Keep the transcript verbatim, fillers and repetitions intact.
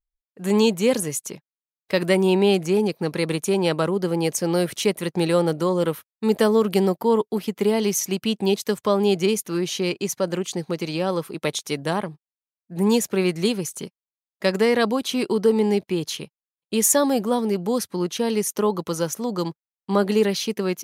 Дни дерзости, когда, не имея денег на приобретение оборудования ценой в четверть миллиона долларов, металлурги Нукор ухитрялись слепить нечто вполне действующее из подручных материалов и почти даром. Дни справедливости, когда и рабочие у доменной печи, и самый главный босс получали строго по заслугам, могли рассчитывать